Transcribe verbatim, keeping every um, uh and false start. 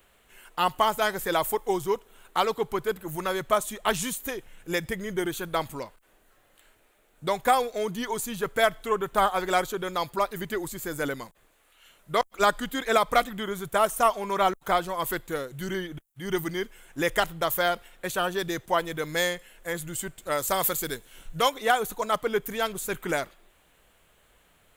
en pensant que c'est la faute aux autres, alors que peut-être que vous n'avez pas su ajuster les techniques de recherche d'emploi. Donc quand on dit aussi je perds trop de temps avec la recherche d'un emploi, évitez aussi ces éléments. Donc la culture et la pratique du résultat, ça on aura l'occasion en fait euh, d'y revenir, les cartes d'affaires, échanger des poignées de main, ainsi de suite, euh, sans faire céder. Donc il y a ce qu'on appelle le triangle circulaire.